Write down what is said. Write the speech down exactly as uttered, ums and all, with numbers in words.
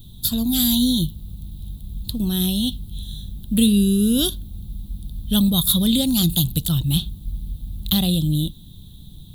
เขาแล้วไงถูกไหมหรือลองบอกเขาว่าเลื่อนงานแต่งไปก่อนไหมอะไรอย่างนี้